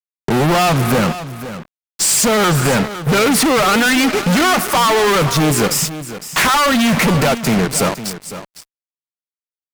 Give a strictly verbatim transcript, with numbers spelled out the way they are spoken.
love them, serve them. Those who are under you, you're a follower of Jesus. How are you conducting yourselves?